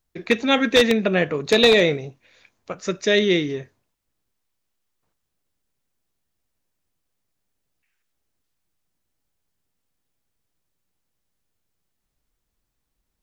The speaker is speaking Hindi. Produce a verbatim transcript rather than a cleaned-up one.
कितना भी तेज इंटरनेट हो चलेगा ही नहीं। पर सच्चाई यही है।